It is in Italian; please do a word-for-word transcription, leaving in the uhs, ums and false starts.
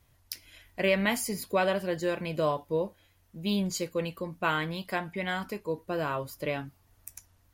Riammesso in squadra tre giorni dopo, vince con i compagni campionato e Coppa d'Austria.